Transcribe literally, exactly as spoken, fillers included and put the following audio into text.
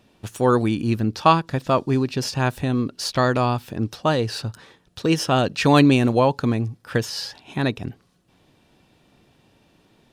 Before we even talk, I thought we would just have him start off and play. So please uh, join me in welcoming Chris Hannigan.